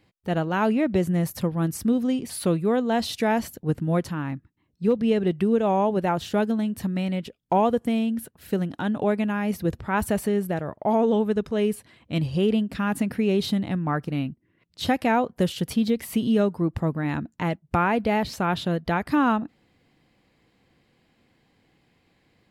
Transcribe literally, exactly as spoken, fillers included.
that allow your business to run smoothly so you're less stressed with more time. You'll be able to do it all without struggling to manage all the things, feeling unorganized with processes that are all over the place, and hating content creation and marketing. Check out the Strategic C E O Group program at buy dash sasha dot com.